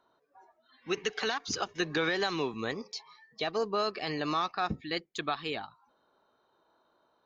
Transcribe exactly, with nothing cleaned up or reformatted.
With the collapse of the guerrilla movement, Gebelberg and Lamarca fled to Bahia.